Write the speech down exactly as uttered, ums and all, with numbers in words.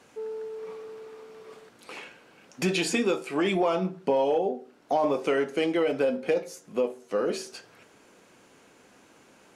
Did you see the three one bow on the third finger and then Pitts the first?